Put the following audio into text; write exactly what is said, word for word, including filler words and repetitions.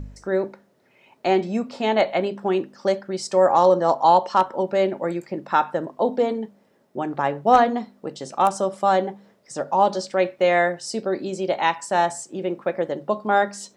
group, and you can at any point click restore all and they'll all pop open, or you can pop them open one by one, which is also fun because they're all just right there, super easy to access, even quicker than bookmarks.